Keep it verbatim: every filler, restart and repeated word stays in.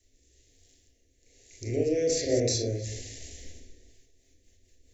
Новая Франция.